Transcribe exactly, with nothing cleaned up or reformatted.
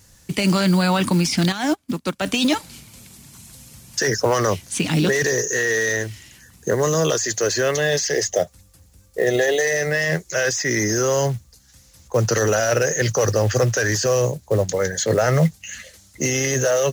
Tengo de nuevo al comisionado, doctor Patiño. Sí, cómo no. Sí, ahí lo... Mire, eh, digámoslo, la situación es esta. El E L N ha decidido controlar el cordón fronterizo colombo-venezolano y dado